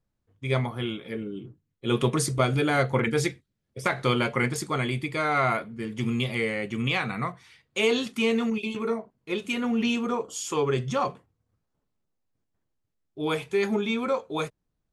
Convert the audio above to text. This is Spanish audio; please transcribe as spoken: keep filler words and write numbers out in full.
digamos, el, el- el autor principal de la corriente, psi- exacto, la corriente psicoanalítica del Jungni- eh, Jungiana, ¿no? Él tiene un libro, él tiene un libro sobre Job. O este es un libro, o